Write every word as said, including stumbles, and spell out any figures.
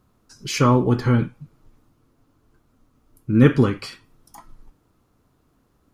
shall return. Niblick.